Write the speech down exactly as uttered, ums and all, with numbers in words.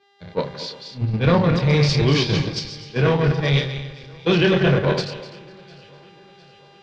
books. Mm-hmm. They don't contain solutions. They don't contain, those are different kind of books.